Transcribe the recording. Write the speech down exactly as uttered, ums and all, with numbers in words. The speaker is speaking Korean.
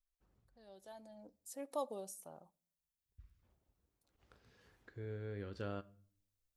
그 여자는 슬퍼 보였어요. 그 여자